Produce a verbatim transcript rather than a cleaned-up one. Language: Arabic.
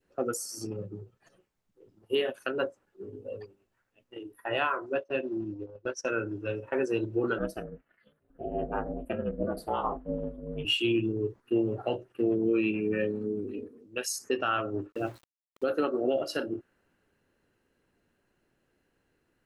آه، بس يعني هي خلت الحياة عامة، مثلا زي حاجة زي البنا مثلا. آه، بعد ما كان البنا صعب، آه، يشيلوا ويحطوا والناس تتعب وبتاع، دلوقتي بقى الموضوع أسهل.